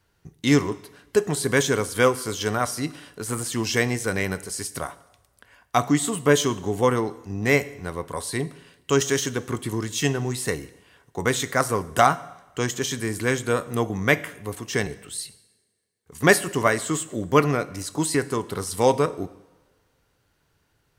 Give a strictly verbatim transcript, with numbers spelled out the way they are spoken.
Ирод тък му се беше развел с жена си, за да се ожени за нейната сестра. Ако Исус беше отговорил не на въпроса им, той щеше да противоречи на Моисей. Ако беше казал да, той щеше да изглежда много мек в учението си. Вместо това Исус обърна дискусията от развода,